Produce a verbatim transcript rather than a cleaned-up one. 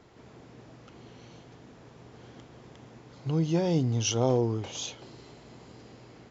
ну я и не жалуюсь